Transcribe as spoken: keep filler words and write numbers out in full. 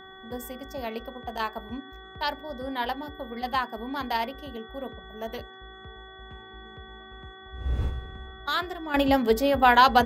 இந்த சிகிச்சை அளிக்கப்பட்டதாகவும் தற்போது நலமாக உள்ளதாகவும் அந்த அறிக்கையில் கூறப்பட்டுள்ளது. ஆந்திர மாநிலம் விஜயவாடா